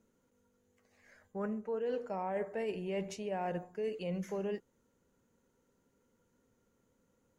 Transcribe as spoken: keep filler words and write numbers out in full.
ஒண்பொருள் காழ்ப்ப இயற்றியார்க்கு என்பொருள்